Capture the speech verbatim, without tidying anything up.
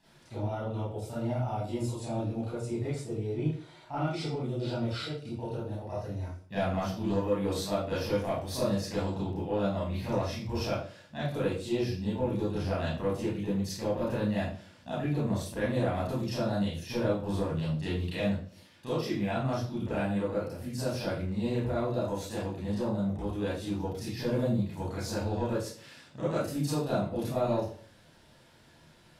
národného povstania a Deň sociálnej demokracie v exteriéri a navyše boli dodržané všetky potrebné opatrenia. Jan Maškút hovorí o svadbe šéfa poslaneckého klubu Oľano Michala Šipoša, na ktorej tiež neboli dodržané protiepidemické opatrenia. Na prítomnosť premiéra Matoviča na nej včera upozornil denník N. To, čím Jan Maškút bráni Roberta Fica, však nie je pravda vo vzťahu k nedeľnému podujatiu v obci Červeník v okrese Hlohovec. Robert Fico tam otváral